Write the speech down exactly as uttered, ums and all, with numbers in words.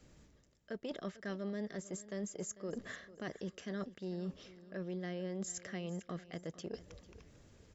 A bit of government assistance is good, but it cannot be a reliance kind of attitude.